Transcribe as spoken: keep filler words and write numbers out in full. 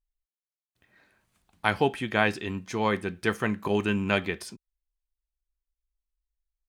I hope you guys enjoyed the different golden nuggets.